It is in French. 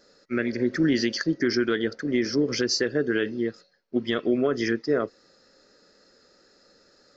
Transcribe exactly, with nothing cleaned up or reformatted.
Malgré tous les écrits que je dois lire tous les jours, j'essaierai de la lire, ou bien au moins d'y jeter un